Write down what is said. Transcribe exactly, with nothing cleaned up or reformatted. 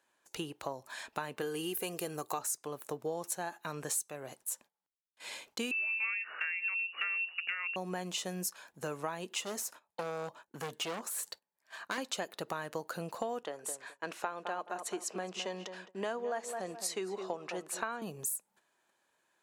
people by believing in the gospel of the water and the Spirit. Do you mentions the righteous or the just? I checked a Bible concordance and found out that it's mentioned no less than two hundred times.